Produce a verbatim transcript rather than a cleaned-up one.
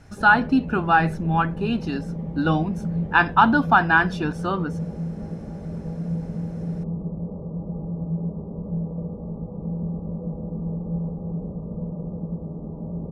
Society provides mortgages, loans, and other financial services.